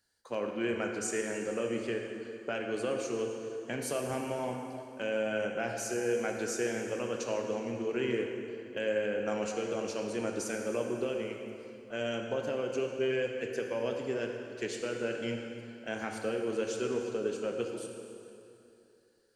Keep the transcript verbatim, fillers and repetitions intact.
کاردوی مدرسه انقلابی که برگزار شد. امسال هم ما بحث مدرسه انقلاب و چهاردهمین دوره نمایشگاه دانش آموزی مدرسه انقلاب رو داریم. با توجه به اتفاقاتی که در کشور در این هفته‌های گذشته رخ دادش و به خصوص